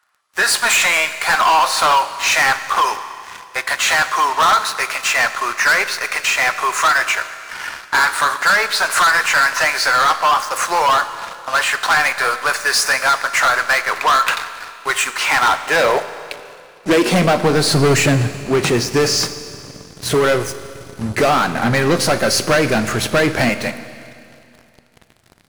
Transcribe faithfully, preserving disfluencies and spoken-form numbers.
This machine can also shampoo. It can shampoo rugs, it can shampoo drapes, it can shampoo furniture. And for drapes and furniture and things that are up off the floor, unless you're planning to lift this thing up and try to make it work, which you cannot do, they came up with a solution which is this sort of gun. I mean, it looks like a spray gun for spray painting.